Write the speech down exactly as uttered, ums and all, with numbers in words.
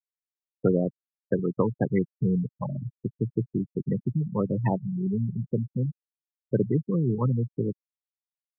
so that the results that we obtain are statistically significant or they have meaning in some sense. But additionally, we want to make sure